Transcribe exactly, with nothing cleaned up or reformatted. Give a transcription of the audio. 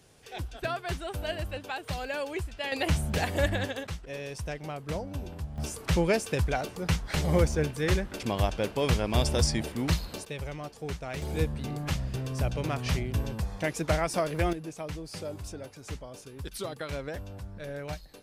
Si on peut dire ça de cette façon-là, oui, c'était un accident. euh, c'était avec ma blonde. Pour elle, c'était plate, là. On va se le dire. Là. Je m'en rappelle pas vraiment, c'était assez flou. C'était vraiment trop tight, là, puis ça n'a pas marché. Là. Quand ses parents sont arrivés, on est descendus au sol, puis c'est là que ça s'est passé. Es-tu encore avec? Euh, ouais.